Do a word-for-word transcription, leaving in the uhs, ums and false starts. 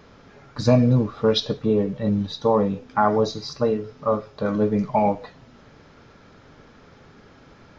Xemnu first appeared in the story "I Was a Slave of the Living Aug".